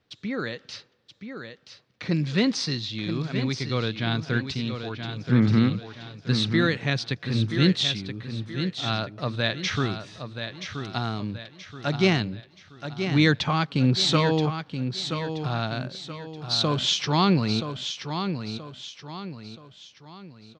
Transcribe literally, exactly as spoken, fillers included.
Spirit, Spirit convinces you. Convinces I mean, we could go to John thirteen, fourteen, fifteen. Mm-hmm. The Spirit has to convince you uh, of that truth. Of that truth. Um, again, again, we are talking so, talking so, uh, so, so strongly, so strongly, so strongly, so strongly.